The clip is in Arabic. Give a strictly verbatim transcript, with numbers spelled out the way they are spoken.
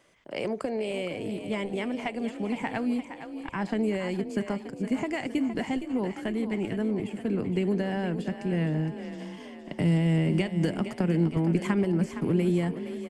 ممكن يعني يعمل حاجة مش مريحة قوي عشان ي- يبسطك. دي حاجة أكيد حلوة وتخلي البني آدم يشوف اللي قدامه ده بشكل آه، جد أكتر، إنه بيتحمل مسؤولية.